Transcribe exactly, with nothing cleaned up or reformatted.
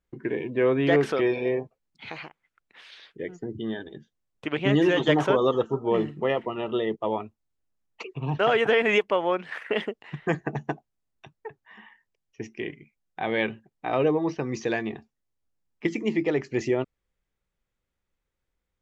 ¿Tú crees? Yo digo Jackson. que Jackson Quiñones. ¿Te imaginas que Quiñones sea no suena Jackson? jugador de fútbol. Voy a ponerle Pavón. No, yo también diría Pavón. Si es que, a ver, ahora vamos a miscelánea. ¿Qué significa la expresión